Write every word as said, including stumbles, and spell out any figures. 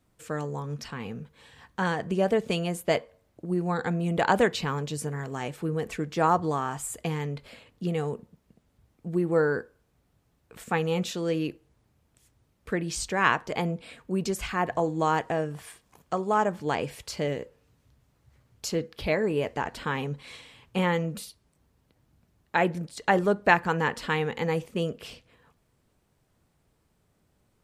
for a long time. Uh, the other thing is that we weren't immune to other challenges in our life. We went through job loss and, you know, we were financially pretty strapped, and we just had a lot of, a lot of life to, to carry at that time. And I, I look back on that time and I think